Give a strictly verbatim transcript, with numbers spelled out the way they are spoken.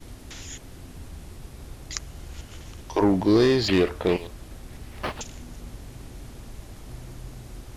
Круглое зеркало.